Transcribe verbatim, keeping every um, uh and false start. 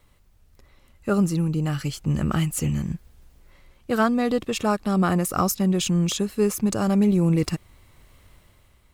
Hören Sie nun die Nachrichten im Einzelnen. Iran meldet Beschlagnahme eines ausländischen Schiffes mit einer Million Liter